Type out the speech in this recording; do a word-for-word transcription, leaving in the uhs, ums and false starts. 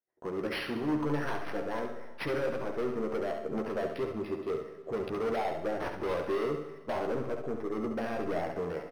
کنی و شروع کنه حرف زدن. چرا؟ به خاطر اینکه متوجه میشه که کنترل از دست داده و حالا میخواد کنترل رو برگردونه.